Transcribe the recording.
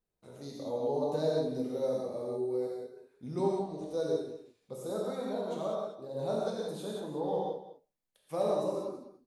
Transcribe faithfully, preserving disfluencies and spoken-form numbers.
خفيف او نوع تاني من الراب او لون مختلف. بس هي الفكره ان انا مش عارف يعني هل ده انت شايفه ان هو فعلا ظابط